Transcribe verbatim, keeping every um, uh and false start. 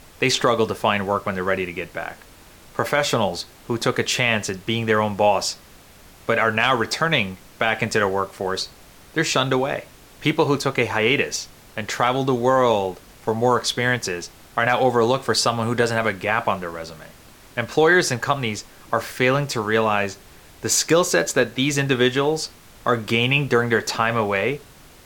they struggle to find work when they're ready to get back. Professionals who took a chance at being their own boss but are now returning back into the workforce, they're shunned away. People who took a hiatus and traveled the world for more experiences are now overlooked for someone who doesn't have a gap on their resume. Employers and companies are failing to realize the skill sets that these individuals are gaining during their time away